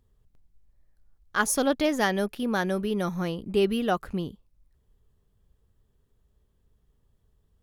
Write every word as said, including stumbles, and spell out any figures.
আচলতে জানকী মানৱী নহয় দেৱী লক্ষ্মী